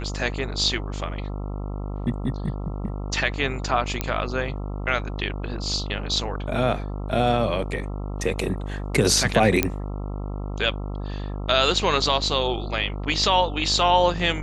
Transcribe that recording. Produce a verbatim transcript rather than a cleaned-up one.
was Tekken. It's super funny. Tekken Tachikaze, or not the dude, but his you know his sword. Ah, uh, oh, okay. Tekken, because fighting. Yep. Uh, this one is also lame. We saw we saw him